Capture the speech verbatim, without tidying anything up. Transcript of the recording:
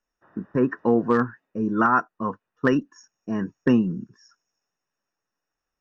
to take over a lot of plates and things.